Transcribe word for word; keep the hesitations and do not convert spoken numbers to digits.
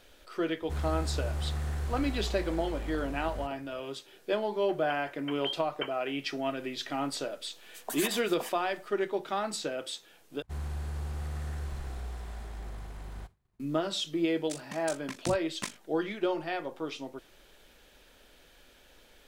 critical concepts. Let me just take a moment here and outline those. Then we'll go back and we'll talk about each one of these concepts. These are the five critical concepts that must be able to have in place, or you don't have a personal protection.